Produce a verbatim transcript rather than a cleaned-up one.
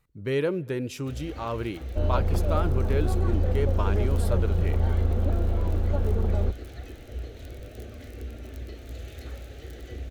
بیرم دینشوجی آوری Pakistan hotels group کے بانی و صدر تھے۔